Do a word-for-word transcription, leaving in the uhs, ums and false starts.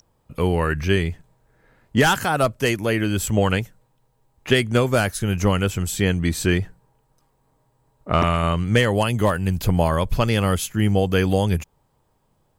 org. Yachad update later this morning. Jake Novak's going to join us from C N B C. Um, Mayor Weingarten in tomorrow. Plenty on our stream all day long at